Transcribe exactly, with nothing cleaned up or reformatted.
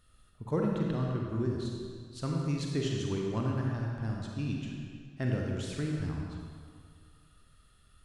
According to Doctor Buist, some of these fishes weigh one and a half pounds each, and others three pounds.